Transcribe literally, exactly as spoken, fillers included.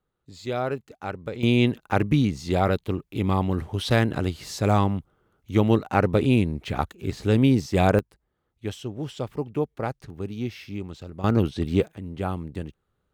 زیارت اربعین عربی زیارة الامام الحسین علیہ السلام یوم الاربعین چھِ اکھ اسلامی زیارت یۄسہ وُہ سفرُک دۄہ پرٛٮ۪تھ ؤرۍ شیعہ مسلمانو ذریعہٕ انجام دِنہٕ۔